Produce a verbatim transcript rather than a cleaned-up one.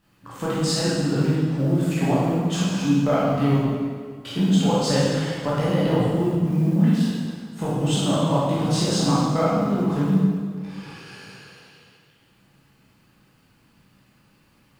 Fordi tallet lyder vildt gode, fjorten tusind børn, det er jo et kæmpe stort tal. Hvordan er det overhovedet muligt for russerne at deportere så mange børn i Ukraine?